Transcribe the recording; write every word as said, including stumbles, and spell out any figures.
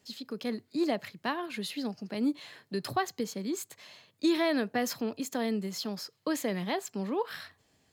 scientifique auquel il a pris part, je suis en compagnie de trois spécialistes. Irène Passeron, historienne des sciences au C N R S, bonjour.